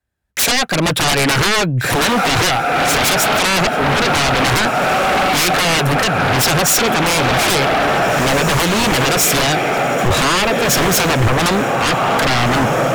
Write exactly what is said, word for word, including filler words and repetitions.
कर्मचारिणः घ्रान्तः सशस्त्राः उग्रवादिनः एकाधिकद्विसहस्रतमे वर्षे नवदहलीनगरस्य भारतसंसदभवनम् आक्रामन्।